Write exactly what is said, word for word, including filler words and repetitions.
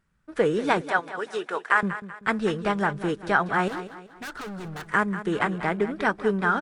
Vĩ là chồng của dì ruột anh, anh hiện đang làm việc cho ông ấy. Nó không nhìn mặt anh vì anh đã đứng ra khuyên nó